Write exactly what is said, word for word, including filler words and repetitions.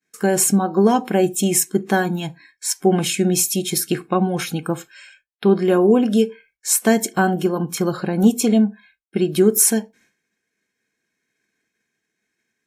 смогла пройти испытание с помощью мистических помощников, то для Ольги стать ангелом-телохранителем придется